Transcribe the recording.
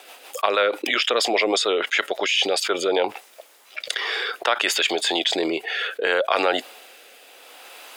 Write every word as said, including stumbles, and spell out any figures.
Ale już teraz możemy sobie się pokusić na stwierdzenie, tak, jesteśmy cynicznymi analitykami,